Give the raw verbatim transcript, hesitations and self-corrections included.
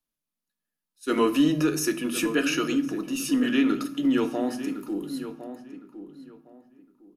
Ce mot vide, c'est une supercherie pour dissimuler notre ignorance des causes.